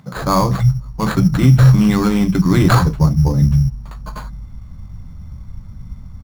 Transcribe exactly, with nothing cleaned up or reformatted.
South was a deep smearing into Greece at one point.